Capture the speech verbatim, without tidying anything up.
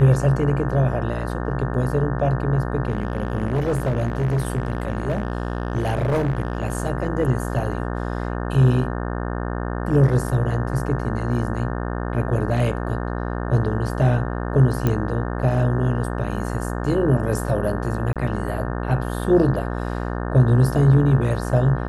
Universal tiene que trabajarle a eso porque puede ser un parque más pequeño, pero con unos restaurantes de super calidad la rompen, la sacan del estadio. Y los restaurantes que tiene Disney, recuerda Epcot, cuando uno está conociendo cada uno de los países, tiene unos restaurantes de una calidad absurda. Cuando uno está en Universal,